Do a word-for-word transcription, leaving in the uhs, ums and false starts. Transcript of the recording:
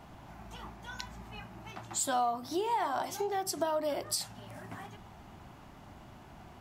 So, yeah, I think that's about it.